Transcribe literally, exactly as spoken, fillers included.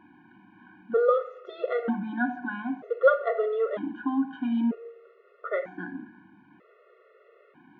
Velocity and Novena Square, Siglap Avenue and Troll Train Crescent.